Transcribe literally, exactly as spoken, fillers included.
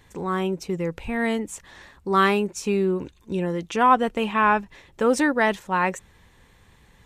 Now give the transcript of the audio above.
lying to their parents, lying to, you know, the job that they have. Those are red flags.